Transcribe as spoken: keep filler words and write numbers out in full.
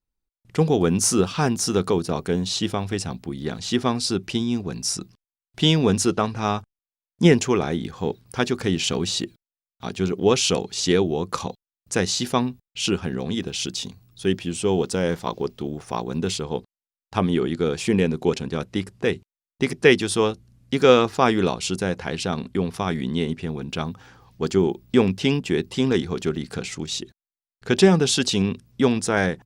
中国文字汉字的构造跟西方非常不一样，西方是拼音文字，拼音文字当它念出来以后，它就可以手写啊，就是我手写我口，在西方是很容易的事情。所以比如说我在法国读法文的时候，他们有一个训练的过程叫 dictate dictate 就是说一个法语老师在台上用法语念一篇文章，我就用听觉听了以后就立刻书写。可这样的事情用在